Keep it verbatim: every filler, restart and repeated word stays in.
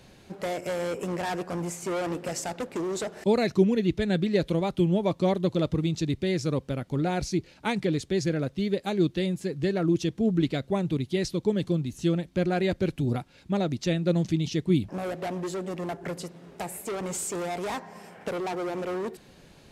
in gravi condizioni, che è stato chiuso. Ora il comune di Pennabilli ha trovato un nuovo accordo con la provincia di Pesaro per accollarsi anche le spese relative alle utenze della luce pubblica, quanto richiesto come condizione per la riapertura. Ma la vicenda non finisce qui. Noi abbiamo bisogno di una progettazione seria per il lago di Ambreut.